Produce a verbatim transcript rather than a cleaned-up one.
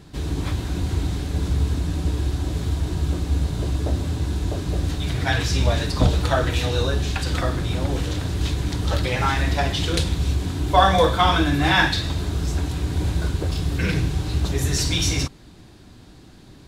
You can kind of see why that's called a carbonyl illage. It's a carbonyl with a carbanion attached to it. Far more common than that is this species